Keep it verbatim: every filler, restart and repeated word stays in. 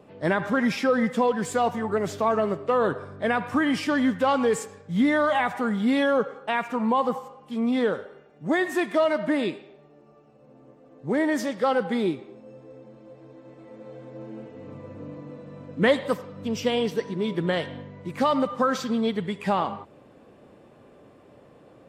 And I'm pretty sure you told yourself you were going to start on the third. And I'm pretty sure you've done this year after year after motherfucking year. When's it going to be? When is it going to be? Make the fucking change that you need to make. Become the person you need to become.